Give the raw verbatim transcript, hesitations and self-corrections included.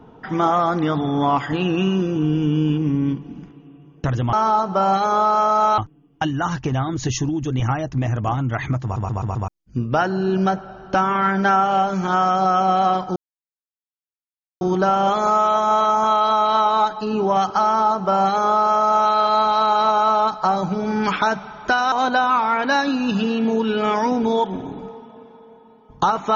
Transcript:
الرحمن الرحیم ترجمہ अल्लाह के नाम से शुरू जो निहायत मेहरबान रहमत वा वा वा वा बल मत्ताना हाउलाई व आबाअहुम हत्ता ला अलैहिमुल उमर